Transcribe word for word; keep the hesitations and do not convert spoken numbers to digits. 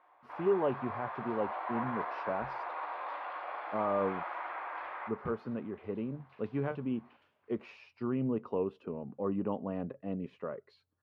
feel like you have to be like in the chest of the person that you're hitting. Like you have to be extremely close to them or you don't land any strikes.